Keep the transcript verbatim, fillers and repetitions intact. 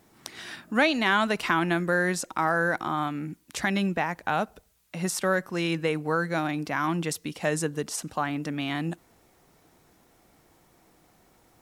Right now, the cow numbers are um, trending back up. Historically, they were going down just because of the supply and demand.